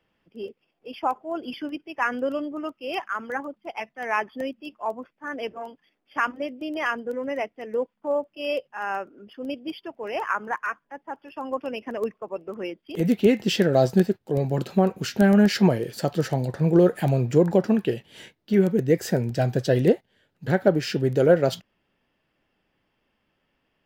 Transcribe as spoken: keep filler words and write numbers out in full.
এই সকল ইস্যুভিত্তিক আন্দোলনগুলোকে আমরা হচ্ছে একটা রাজনৈতিক অবস্থান এবং সামনের দিনে আন্দোলনের একটা লক্ষ্যকে সুনির্দিষ্ট করে আমরা আটটা ছাত্র সংগঠন এখানে ঐক্যবদ্ধ হয়েছি। এদিকে দেশের রাজনৈতিক ক্রমবর্ধমান উষ্ণায়নের সময়ে ছাত্র সংগঠনগুলোর এমন জোট গঠনকে কিভাবে দেখছেন জানতে চাইলে ঢাকা বিশ্ববিদ্যালয়ের রাষ্ট্র